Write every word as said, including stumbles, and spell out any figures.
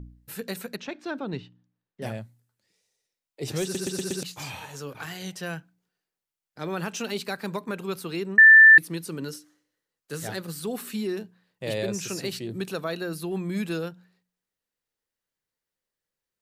Er, er checkt's einfach nicht. Ja. ja. Ich das möchte. Ist, ist, ist, ist, oh, also, Alter. Aber man hat schon eigentlich gar keinen Bock mehr drüber zu reden. Geht's mir zumindest. Das ja. ist einfach so viel. Ja, ich ja, bin schon echt so mittlerweile so müde.